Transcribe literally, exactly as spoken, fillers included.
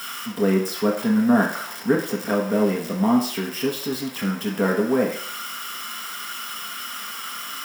The blade swept in an arc, ripped the pale belly of the monster just as he turned to dart away.